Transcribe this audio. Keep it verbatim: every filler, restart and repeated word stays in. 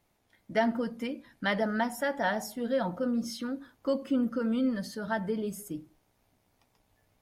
D'un côté, Madame Massat a assuré en commission qu'aucune commune ne sera délaissée.